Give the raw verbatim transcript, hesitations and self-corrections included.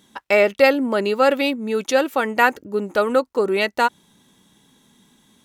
Airtel money वरवीं mutual फंडांत गुंतवणूक करूं येता?